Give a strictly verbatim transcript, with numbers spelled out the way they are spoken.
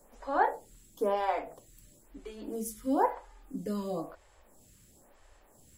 for cat. D is for dog.